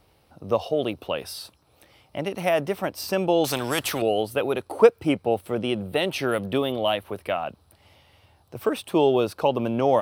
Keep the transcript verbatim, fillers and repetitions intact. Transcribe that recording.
the holy place. And it had different symbols and rituals that would equip people for the adventure of doing life with God. The first tool was called the menorah.